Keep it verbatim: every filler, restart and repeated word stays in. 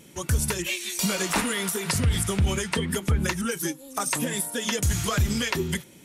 Cause they, now they dreams ain't dreams no more, they wake up and they live it. I can't say everybody met it.